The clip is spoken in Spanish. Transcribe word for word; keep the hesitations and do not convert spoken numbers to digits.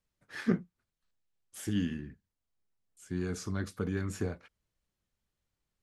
Sí, sí, es una experiencia.